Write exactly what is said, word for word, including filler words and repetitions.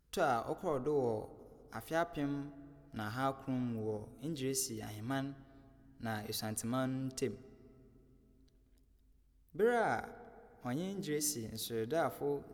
to a ɔkɔɔ do wɔ afiapem na ha krom wɔ Injirisi Aheman na Esuanteman ntem. Bere a ɔnye Injirisi nsɔredafo